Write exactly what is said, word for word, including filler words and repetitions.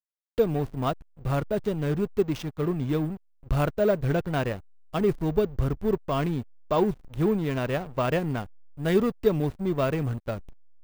मोसमात भारताच्या नैऋत्य दिशेकडून येऊन भारताला धडकणाऱ्या आणि सोबत भरपूर पाणी पाऊस घेऊन येणाऱ्या वाऱ्यांना नैऋत्य मोसमी वारे म्हणतात.